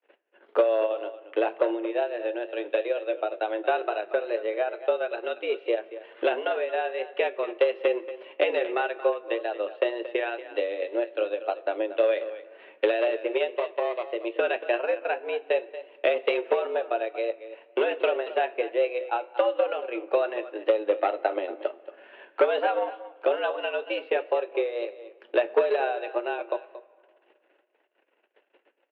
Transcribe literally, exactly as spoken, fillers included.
con las comunidades de nuestro interior departamental para hacerles llegar todas las noticias, las novedades que acontecen en el marco de la docencia de nuestro departamento B. El agradecimiento a todas las emisoras que retransmiten este informe para que nuestro mensaje llegue a todos los rincones del departamento. Comenzamos con una buena noticia porque la escuela de jornada